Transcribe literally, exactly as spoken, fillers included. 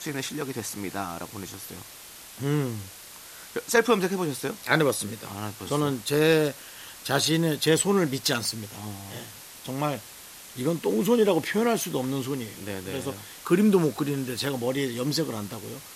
수 있는 실력이 됐습니다. 라고 보내주셨어요. 음. 셀프 염색 해보셨어요? 안 해봤습니다. 안 해봤어요. 저는 제 자신의 제 손을 믿지 않습니다. 어. 네. 정말 이건 똥손이라고 표현할 수도 없는 손이에요. 네네. 그래서 그림도 못 그리는데 제가 머리에 염색을 한다고요?